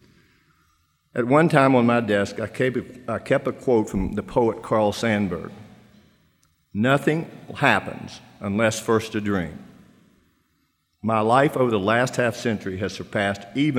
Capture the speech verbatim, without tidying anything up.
At one time on my desk, I kept, I kept a quote from the poet Carl Sandburg. "Nothing happens unless first a dream." My life over the last half century has surpassed even